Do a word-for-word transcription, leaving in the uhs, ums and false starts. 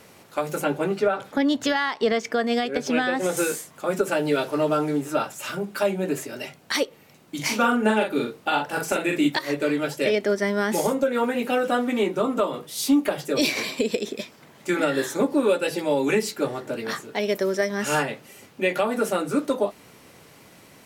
川人さん、こんにちは。こんにちは。よろしくお願いいたします。川人さんにはこの番組実はさんかいめですよね。はい。一番長くあたくさん出ていただいておりまして、ありがとうございます。もう本当にお目にかかるたんびにどんどん進化しておりますいえいえっていうのですごく私も嬉しく思っております。 あ, ありがとうございます。はい。で、川人さんずっとこ